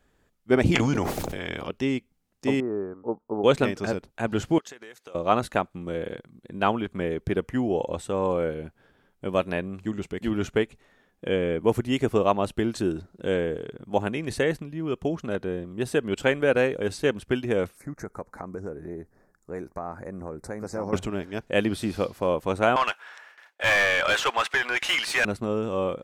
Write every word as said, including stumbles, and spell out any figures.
hvem er helt ude nu? Øh, og det, det og, og, og Røsland, er interessant. Han, han blev spurgt til det efter Randerskampen, øh, navnligt med Peter Bjur, og så øh, hvad var den anden? Julius Bæk. Julius Bæk. Øh, hvorfor de ikke har fået ret meget spilletid. Øh, hvor han egentlig sagde sådan lige ud af posen, at øh, jeg ser dem jo træne hver dag, og jeg ser dem spille de her Future Cup-kampe, hedder det. Det er reelt bare anden hold træne. Reserveholdsturnering, ja. Ja, lige præcis for, for, for sejrene. Øh, og jeg så mig spille nede i Kiel, siger han og sådan noget, og